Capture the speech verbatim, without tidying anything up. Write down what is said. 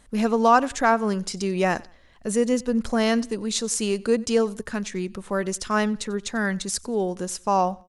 We have a lot of traveling to do yet, as it has been planned that we shall see a good deal of the country before it is time to return to school this fall.